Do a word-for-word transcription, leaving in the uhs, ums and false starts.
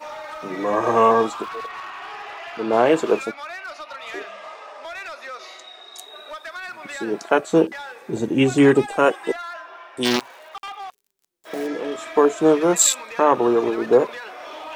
No, es que... Nice, that's it. So he cuts it. Is it easier to cut the portion of this? Probably a little bit.